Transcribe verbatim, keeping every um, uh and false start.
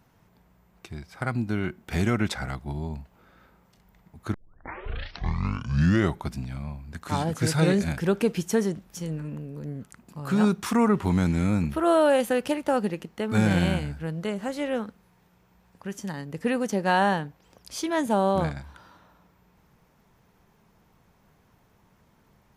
이렇게 사람들 배려를 잘하고 그 의외였거든요. 근데 그, 아, 그 사이 네. 그렇게 비춰지는 거예요? 그 프로를 보면은 프로에서 캐릭터가 그랬기 때문에 네. 그런데 사실은 그렇진 않은데 그리고 제가 쉬면서 네.